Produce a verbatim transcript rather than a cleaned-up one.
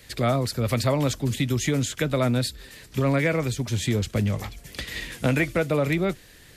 Esclar, els que defensaven les constitucions catalanes durant la Guerra de Successió espanyola. Enric Prat de la Riba